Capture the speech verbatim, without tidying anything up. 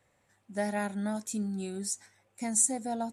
There are nothing news can save a lot